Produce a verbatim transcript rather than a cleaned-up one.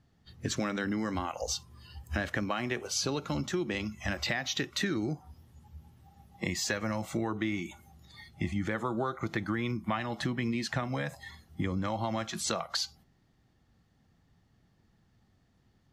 It's one of their newer models. And I've combined it with silicone tubing and attached it to a seven oh four B. If you've ever worked with the green vinyl tubing these come with, you'll know how much it sucks.